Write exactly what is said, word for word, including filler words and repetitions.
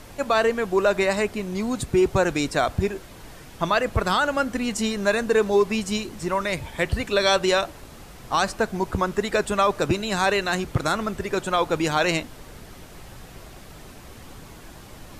के बारे में बोला गया है कि न्यूज़पेपर बेचा। फिर हमारे प्रधानमंत्री जी नरेंद्र मोदी जी जिन्होंने हैट्रिक लगा दिया, आज तक मुख्यमंत्री का चुनाव कभी नहीं हारे, ना ही प्रधानमंत्री का चुनाव कभी हारे हैं।